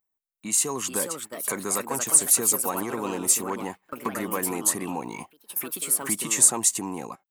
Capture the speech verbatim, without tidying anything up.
и сел ждать, когда закончатся все запланированные на сегодня погребальные церемонии. К пяти часам стемнело.